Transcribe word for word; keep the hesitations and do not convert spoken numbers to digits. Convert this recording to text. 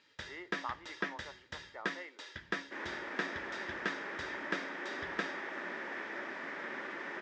Et parmi les commentaires, je pense que c'était un mail.